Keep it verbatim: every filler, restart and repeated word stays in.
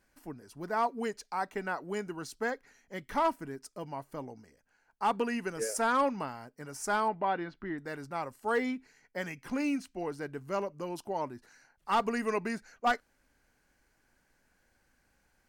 faithfulness, without which I cannot win the respect and confidence of my fellow men. I believe in a yeah. sound mind and a sound body and spirit that is not afraid, and in clean sports that develop those qualities. I believe in obedience. Like,